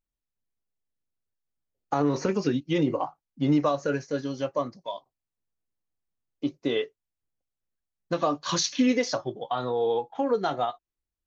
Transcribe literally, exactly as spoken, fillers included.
あの、それこそユニバ、ユニバーサル・スタジオ・ジャパンとか行って、なんか貸し切りでした、ほぼ。あの、コロナが